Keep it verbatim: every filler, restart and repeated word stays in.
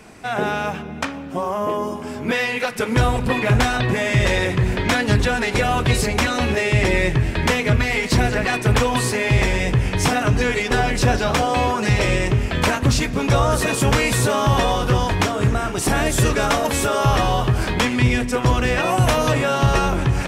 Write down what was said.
매일 같은 명품관 앞에 몇 년 전에 여기 생겼네. 내가 매일 찾아갔던 곳에 사람들이 날 찾아오네. 갖고 싶은 건 살 수 있어도 너의 맘을 살 수가 없어. 미미했던 모래어야